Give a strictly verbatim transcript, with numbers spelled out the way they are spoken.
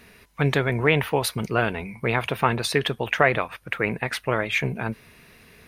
When doing reinforcement learning, we have to find a suitable trade-off between exploration and